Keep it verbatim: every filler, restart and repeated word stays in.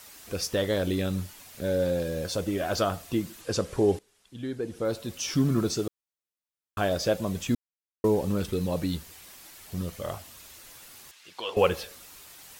der stacker jeg Leon. Øh, så det er altså, det, altså på, i løbet af de første tyve minutter tid, har jeg sat mig med tyve, og nu har jeg slået mig op i et hundrede og fyrre. Det er gået hurtigt.